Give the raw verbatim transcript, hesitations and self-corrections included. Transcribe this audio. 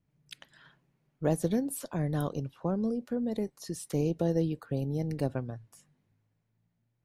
Residents are now informally permitted to stay by the Ukrainian government.